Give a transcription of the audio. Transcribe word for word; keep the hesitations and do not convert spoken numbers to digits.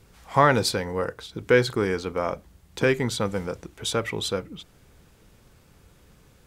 harnessing works. It basically is about taking something that the perceptual